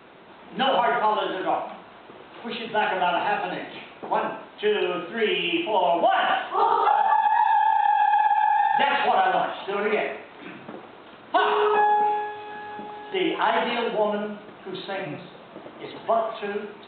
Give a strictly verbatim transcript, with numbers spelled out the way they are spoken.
No hard collars at all. Push it back about a half an inch. One, two, three, four, one! That's what I want. Do it again. Ha! The ideal woman who sings is but to